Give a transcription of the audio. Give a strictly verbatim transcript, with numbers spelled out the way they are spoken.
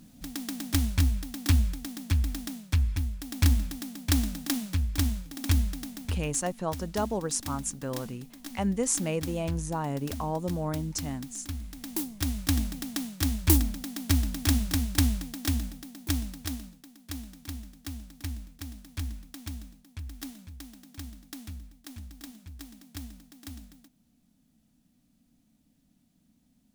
Case I felt a double responsibility, and this made the anxiety all the more intense.